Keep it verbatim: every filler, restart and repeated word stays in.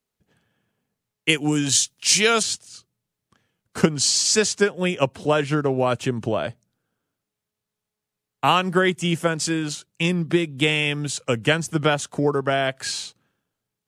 it was just consistently a pleasure to watch him play. On great defenses, in big games, against the best quarterbacks.